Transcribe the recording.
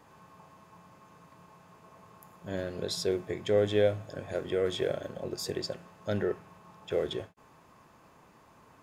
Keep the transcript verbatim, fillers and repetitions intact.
And let's say we pick Georgia, and we have Georgia and all the cities under Georgia.